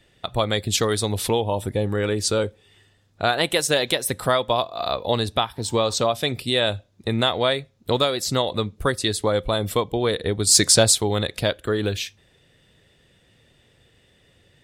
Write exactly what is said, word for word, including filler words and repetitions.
by making sure he's on the floor half the game, really. So, uh, and it gets the, it gets the crowd uh, on his back as well. So I think, yeah, in that way, although it's not the prettiest way of playing football, it, it was successful and it kept Grealish.